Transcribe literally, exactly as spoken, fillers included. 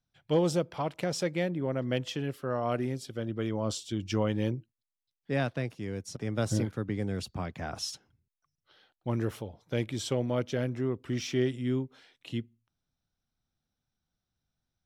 What was that podcast again? Do you want to mention it for our audience if anybody wants to join in? Yeah, thank you. It's the Investing for Beginners podcast. Wonderful. Thank you so much, Andrew. Appreciate you. Keep